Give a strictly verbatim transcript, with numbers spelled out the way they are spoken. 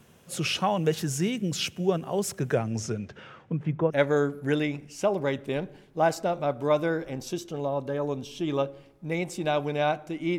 zu schauen, welche Segensspuren ausgegangen sind und wie Gott ever really celebrate them. Last night my brother and sister-in-law Dale and Sheila, Nancy and I went out to eat